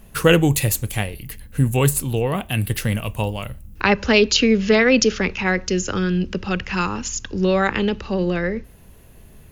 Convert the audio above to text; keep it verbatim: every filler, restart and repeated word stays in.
Incredible Tess McCaig, who voiced Laura and Katrina Apollo. I play two very different characters on the podcast, Laura and Apollo.